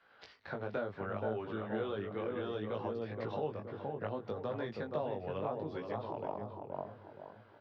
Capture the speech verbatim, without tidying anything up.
看看大夫，然后我就约了一个约了一个好几天之后的，然后等到那天到了，我的拉肚子已经好了。